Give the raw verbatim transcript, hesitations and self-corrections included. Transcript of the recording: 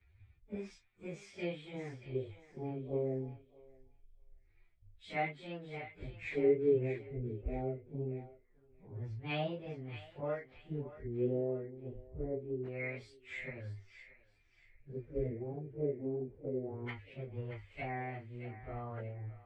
This decision of his and judging that the treaty had been broken was made in the fourteenth year of thirty years' truce, which was one month after the affair of Euboea.